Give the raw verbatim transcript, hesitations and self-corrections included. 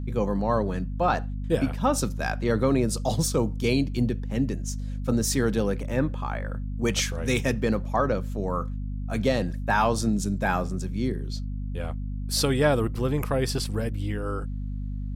take over Morrowind, but yeah. because of that, the Argonians also gained independence from the Cyrodiilic Empire, which right. they had been a part of for, again, thousands and thousands of years. Yeah. So yeah, the Oblivion Crisis, Red Year,